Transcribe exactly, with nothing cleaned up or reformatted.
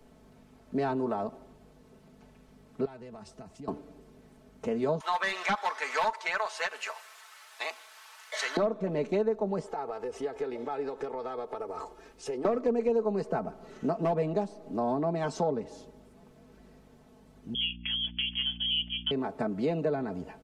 me ha anulado la devastación. Que Dios no venga porque yo quiero ser yo. ¿eh? Señor, que me quede como estaba, decía aquel inválido que rodaba para abajo. Señor, que me quede como estaba. No, no vengas, no, no me asoles. Tema también de la Navidad.